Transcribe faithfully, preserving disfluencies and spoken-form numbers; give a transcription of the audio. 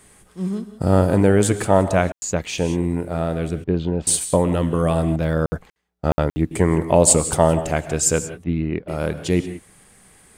Mm-hmm. Uh, and there is a contact section. Uh, there's a business phone number on there. Uh, you can also contact us at the uh, J